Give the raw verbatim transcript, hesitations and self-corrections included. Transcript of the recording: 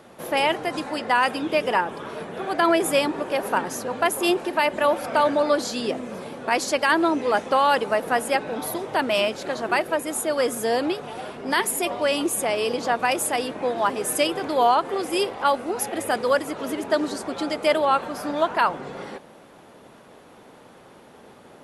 Oferta de cuidado integrado. Então, vou dar um exemplo que é fácil. É o paciente que vai para a oftalmologia. Vai chegar no ambulatório, vai fazer a consulta médica, já vai fazer seu exame. Na sequência, ele já vai sair com a receita do óculos e alguns prestadores, inclusive, estamos discutindo de ter o óculos no local.